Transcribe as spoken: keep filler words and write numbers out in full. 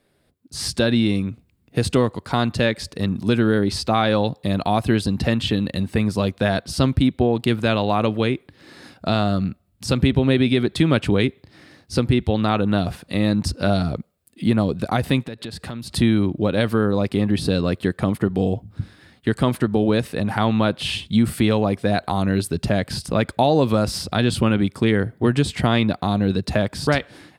studying historical context and literary style and author's intention and things like that. Some people give that a lot of weight. Um, some people maybe give it too much weight. Some people not enough. And, uh, you know, I think that just comes to whatever, like Andrew said, like you're comfortable, you're comfortable with and how much you feel like that honors the text. Like all of us, I just want to be clear, we're just trying to honor the text. Right.